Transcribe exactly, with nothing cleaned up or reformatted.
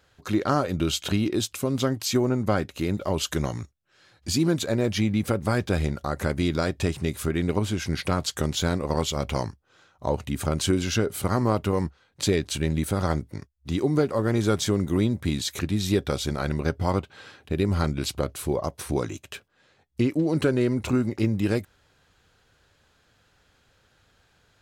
Die Nuklearindustrie ist von Sanktionen weitgehend ausgenommen. Siemens Energy liefert weiterhin A K W-Leittechnik für den russischen Staatskonzern Rosatom. Auch die französische Framatome zählt zu den Lieferanten. Die Umweltorganisation Greenpeace kritisiert das in einem Report, der dem Handelsblatt vorab vorliegt. E U-Unternehmen trügen indirekt